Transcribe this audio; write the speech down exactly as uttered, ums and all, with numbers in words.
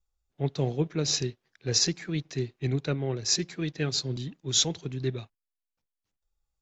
Entend replacer la sécurité et notamment la sécurité incendie au centre du débat.